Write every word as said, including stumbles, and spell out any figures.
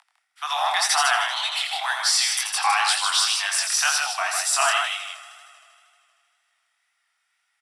For the longest time, only people wearing suits and ties were seen as successful by society.